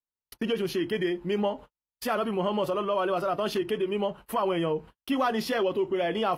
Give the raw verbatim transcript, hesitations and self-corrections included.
tí Jésù ṣe ìkéde mímọ́ tí Ànábì Muhammad sallallahu alaihi wasallam tó ń ṣe ìkéde mímọ́ fún àwọn èèyàn o kí wá ní iṣẹ́ ìwọ tó pera ẹ̀ ní